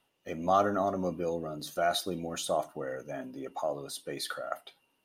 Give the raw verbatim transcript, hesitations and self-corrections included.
A modern automobile runs vastly more software than the Apollo spacecraft.